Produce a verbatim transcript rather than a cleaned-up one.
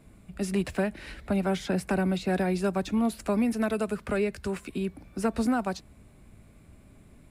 z Litwy, ponieważ staramy się realizować mnóstwo międzynarodowych projektów i zapoznawać